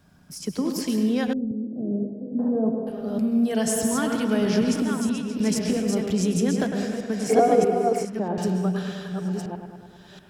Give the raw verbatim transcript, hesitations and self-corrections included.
Конституции не, не рассматривая жизнь, деятельность первого президента Владислава Владимировича.